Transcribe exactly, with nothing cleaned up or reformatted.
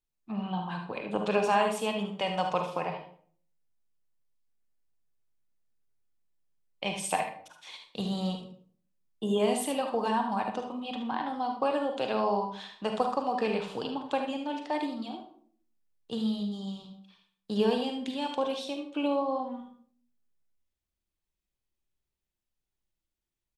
No me acuerdo, pero sabes decía Nintendo por fuera. Exacto. Y, y ese lo jugaba muerto con mi hermano, me acuerdo, pero después como que le fuimos perdiendo el cariño y, y hoy en día, por ejemplo,